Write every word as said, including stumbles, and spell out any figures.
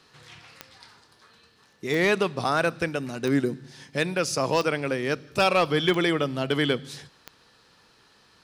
ഏത് ഭാരത്തിൻ്റെ നടുവിലും എൻ്റെ സഹോദരങ്ങളെ, എത്ര വെല്ലുവിളിയുടെ നടുവിലും